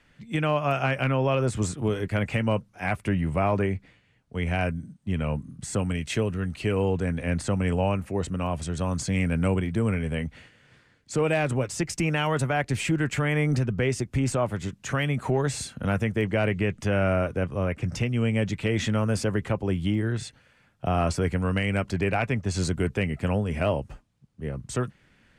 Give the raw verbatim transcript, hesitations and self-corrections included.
You know, I, I know a lot of this was it kind of came up after Uvalde. We had, you know, so many children killed and, and so many law enforcement officers on scene and nobody doing anything. So it adds, what, sixteen hours of active shooter training to the basic peace officer training course. And I think they've got to get uh, that uh, continuing education on this every couple of years uh, so they can remain up to date. I think this is a good thing. It can only help. Yeah, certainly.